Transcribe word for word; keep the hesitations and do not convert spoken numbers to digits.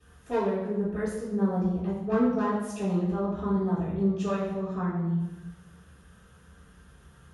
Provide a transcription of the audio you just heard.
Fuller grew the burst of melody as one glad strain fell upon another in joyful harmony.